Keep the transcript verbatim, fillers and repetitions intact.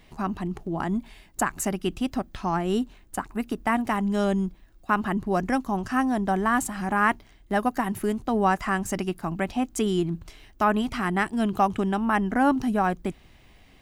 ความผันผวนจากเศรษฐกิจที่ถดถอยจากวิกฤตด้านการเงินความผันผวนเรื่องของค่าเงินดอลลาร์สหรัฐแล้วก็การฟื้นตัวทางเศรษฐกิจของประเทศจีนตอนนี้ฐานะเงินกองทุนน้ำมันเริ่มทยอยติด